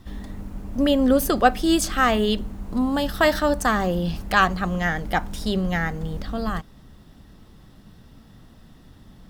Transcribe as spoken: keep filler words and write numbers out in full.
มินรู้สึกว่าพี่ชัยไม่ค่อยเข้าใจการทำงานกับทีมงานนี้เท่าไหร่